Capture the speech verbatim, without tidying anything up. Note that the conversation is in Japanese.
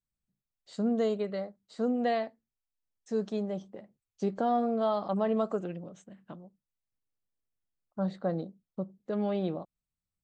旬で行けて、旬で通勤できて、時間が余りまくっておりますね、多分。確かに。とってもいいわ。